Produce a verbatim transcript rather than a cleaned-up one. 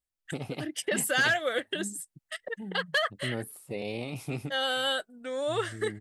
Porque Star Wars. No sé. Ah, no.